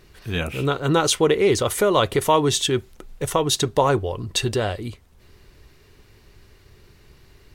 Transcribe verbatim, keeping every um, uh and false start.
Yes. And that, and that's what it is. I feel like if I was to if I was to buy one today,